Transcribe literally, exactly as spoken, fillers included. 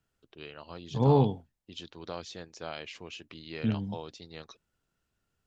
对，然后一直到、哦，一直读到现在硕士毕业，然嗯后今年可